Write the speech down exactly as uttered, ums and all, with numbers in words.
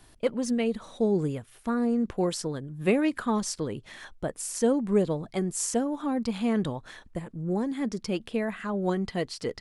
It was made wholly of fine porcelain, very costly, but so brittle and so hard to handle that one had to take care how one touched it.